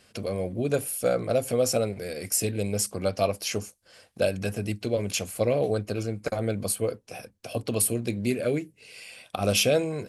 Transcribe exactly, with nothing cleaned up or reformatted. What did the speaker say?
تبقى موجودة في ملف مثلا اكسل الناس كلها تعرف تشوف. لا، الداتا دي بتبقى متشفرة، وانت لازم تعمل باسورد، تحط باسورد كبير قوي علشان